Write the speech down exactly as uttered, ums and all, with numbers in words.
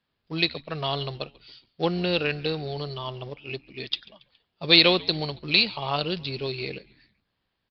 புள்ளிக்கு அப்புறம் நாலு நம்பர் ஒன்று ரெண்டு மூணு நாலு நம்பர் சொல்லி புள்ளி வச்சுக்கலாம். அப்போ இருபத்தி மூணு புள்ளி ஆறு ஜீரோ ஏழு